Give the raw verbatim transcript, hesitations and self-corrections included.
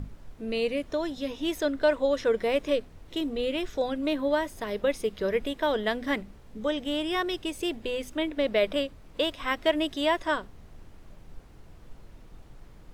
मेरे तो यही सुनकर होश उड़ गए थे कि मेरे फोन में हुआ साइबर सिक्योरिटी का उल्लंघन बुल्गारिया में किसी बेसमेंट में बैठे एक हैकर ने किया था।